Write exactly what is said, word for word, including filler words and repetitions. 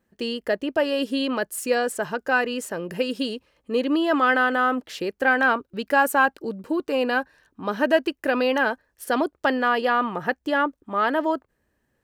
कतिपयैः मत्स्य सहकारि सङ्घैः निर्मीयमाणानां क्षेत्राणां विकासात् उद्भूतेन महदतिक्रमणेन समुत्पन्नायां महत्यां मानवोत्